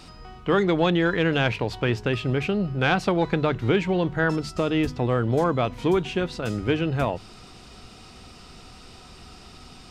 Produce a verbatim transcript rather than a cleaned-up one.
During the one-year International Space Station mission, NASA will conduct visual impairment studies to learn more about fluid shifts and vision health.